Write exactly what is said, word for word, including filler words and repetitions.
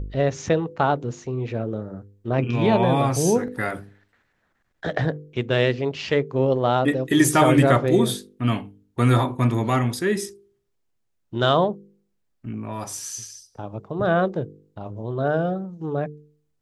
é sentado assim já na, na guia, né, na Nossa, rua. cara. E daí a gente chegou lá, daí E- o Eles estavam policial de já veio. capuz ou não? Quando, quando roubaram vocês? Não, Nossa. tava com nada. Estavam na, na